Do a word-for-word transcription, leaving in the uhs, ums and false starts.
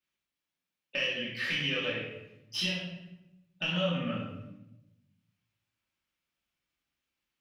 Elle crierait: Tiens, un homme!